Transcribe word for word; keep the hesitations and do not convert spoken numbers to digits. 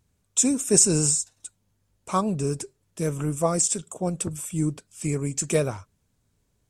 Two physicists pondered their revised quantum field theory together.